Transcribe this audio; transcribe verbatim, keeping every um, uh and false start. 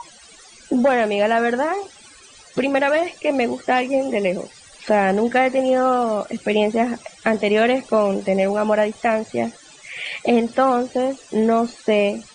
Bueno, amiga, la verdad, primera vez que me gusta alguien de lejos. O sea, nunca he tenido experiencias anteriores con tener un amor a distancia. Entonces, no sé